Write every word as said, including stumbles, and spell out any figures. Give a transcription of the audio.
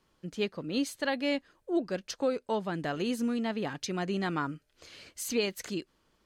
tijekom istrage u Grčkoj o vandalizmu i navijačima Dinama. Svjetski